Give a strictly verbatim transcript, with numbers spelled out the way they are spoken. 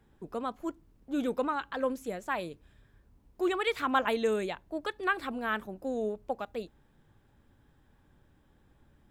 อยู่ก็มาพูดอยู่ๆก็มาอารมณ์เสียใส่กูยังไม่ได้ทำอะไรเลยอ่ะกูก็นั่งทำงานของกูปกติ